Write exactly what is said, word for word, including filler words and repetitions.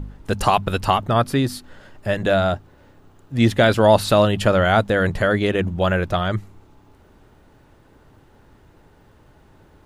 the top of the top Nazis, and uh, these guys were all selling each other out. They're interrogated one at a time.